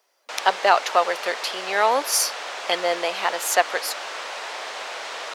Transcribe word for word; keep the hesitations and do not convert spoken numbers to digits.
about twelve or thirteen year olds, and then they had a separate